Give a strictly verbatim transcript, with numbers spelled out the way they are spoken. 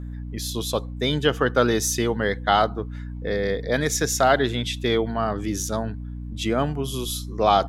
Isso só tende a fortalecer o mercado. É, é necessário a gente ter uma visão de ambos os lados.